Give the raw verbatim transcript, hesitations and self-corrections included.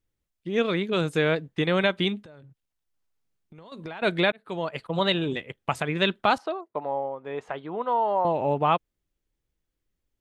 Qué rico, se ve- tiene buena pinta. No, claro, claro, es como, es como del, para salir del paso, como de desayuno o va